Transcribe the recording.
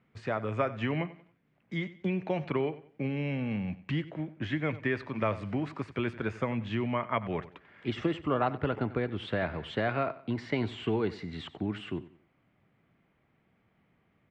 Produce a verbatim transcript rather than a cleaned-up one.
associadas a Dilma e encontrou um pico gigantesco das buscas pela expressão Dilma aborto. Isso foi explorado pela campanha do Serra. O Serra incensou esse discurso